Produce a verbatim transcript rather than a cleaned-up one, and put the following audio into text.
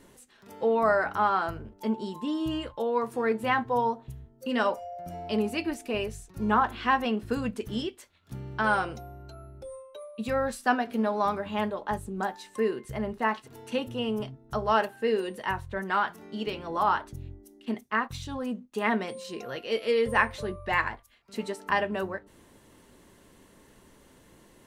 or um, an E D, or for example, you know, in Izuku's case, not having food to eat, um, your stomach can no longer handle as much foods. And in fact, taking a lot of foods after not eating a lot can actually damage you. Like, it, it is actually bad to just out of nowhere